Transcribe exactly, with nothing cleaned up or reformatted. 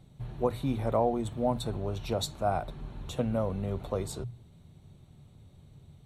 What he had always wanted was just that, to know new places.